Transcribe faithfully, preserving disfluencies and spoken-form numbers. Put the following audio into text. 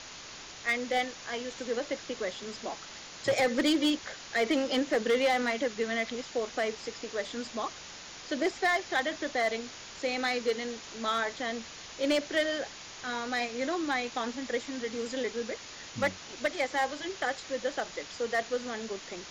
and then I used to give a sixty questions mock. So every week, I think in February I might have given at least four, five, sixty questions mock. So this way I started preparing. Same I did in March, and in April uh, my you know my concentration reduced a little bit. But but yes, I was in touch with the subject, so that was one good thing.